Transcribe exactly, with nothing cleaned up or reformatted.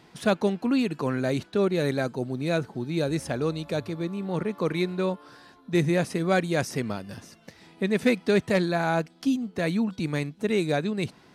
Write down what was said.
a concluir con la historia de la comunidad judía de Salónica que venimos recorriendo desde hace varias semanas. En efecto, esta es la quinta y última entrega de una historia